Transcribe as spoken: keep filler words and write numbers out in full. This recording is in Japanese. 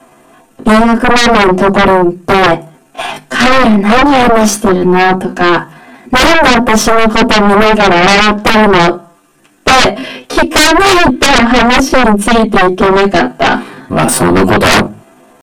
大学ママのところに行って、彼ら何話してるのとか、なんで私のこと見ながら笑ってるのって聞かないと話についていけなかった。まあそんなこと